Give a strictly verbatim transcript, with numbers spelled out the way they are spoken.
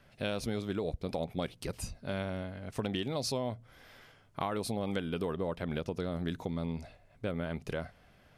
eh, som jo ville åpne et annet marked eh, for den bilen. Og så er det jo også nå en veldig dårlig bevart hemmelighet at det vil komme en B M W M tre